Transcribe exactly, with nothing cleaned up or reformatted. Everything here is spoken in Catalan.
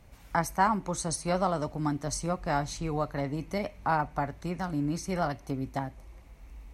Estar en possessió de la documentació que així ho acredite a partir de l'inici de l'activitat.